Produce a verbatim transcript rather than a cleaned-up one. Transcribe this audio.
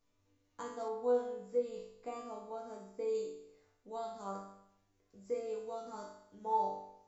and when they get what they wanted, they wanted more.